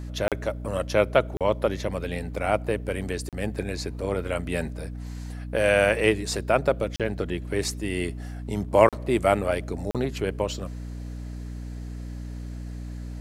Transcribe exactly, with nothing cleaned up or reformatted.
cerca una certa quota, diciamo, delle entrate per investimenti nel settore dell'ambiente eh, e il settanta per cento di questi importi vanno ai comuni, cioè possono